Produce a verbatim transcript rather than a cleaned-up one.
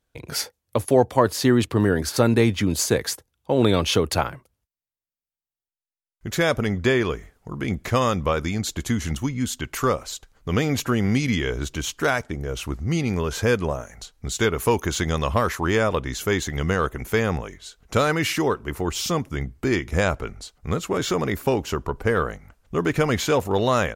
a four-part series premiering Sunday, June sixth, only on Showtime. It's happening daily. We're being conned by the institutions we used to trust. The mainstream media is distracting us with meaningless headlines instead of focusing on the harsh realities facing American families. Time is short before something big happens, and that's why so many folks are preparing. They're becoming self-reliant